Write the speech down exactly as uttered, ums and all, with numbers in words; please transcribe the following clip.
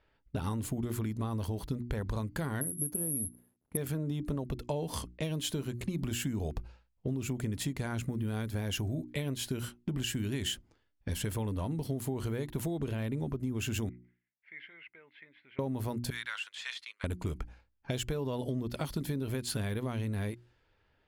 De aanvoerder verliet maandagochtend per brancard de training. Kevin liep een op het oog ernstige knieblessure op. Onderzoek in het ziekenhuis moet nu uitwijzen hoe ernstig de blessure is. F C Volendam begon vorige week de voorbereiding op het nieuwe seizoen. Visser speelt sinds de zomer van tweeduizend zestien bij de club. Hij speelde al honderdachttwintig wedstrijden waarin hij